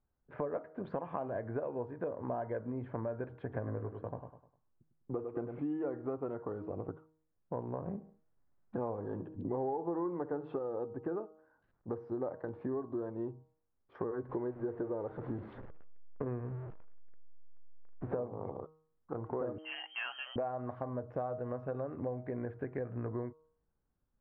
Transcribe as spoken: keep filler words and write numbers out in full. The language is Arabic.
اتفرجت بصراحة على أجزاء بسيطة، ما عجبنيش فما قدرتش أكمله بصراحة. بس كان في اجزاء تانية كويسة على فكرة. والله. اه يعني هو اوفرول ما كانش قد كده، بس لا كان في برضه يعني ايه شوية كوميديا كده على خفيف. مم. طب. آه كان طب كويس. ده عن محمد سعد مثلا ممكن نفتكر نجوم